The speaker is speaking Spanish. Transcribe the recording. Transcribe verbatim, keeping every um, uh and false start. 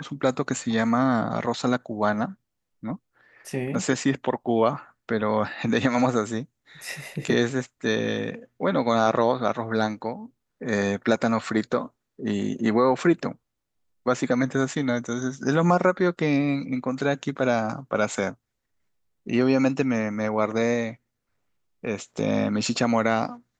un plato que se llama arroz a la cubana, ¿no? No Sí, sé si es por Cuba, pero le llamamos así, que es este, bueno, con arroz, arroz blanco, eh, plátano frito y, y huevo frito. Básicamente es así, ¿no? Entonces es lo más rápido que en- encontré aquí para, para hacer. Y obviamente me, me guardé este, mi chicha morada